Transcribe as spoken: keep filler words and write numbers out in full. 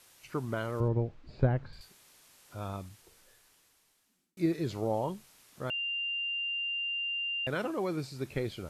extramarital sex um, is wrong, right? And I don't know whether this is the case or not.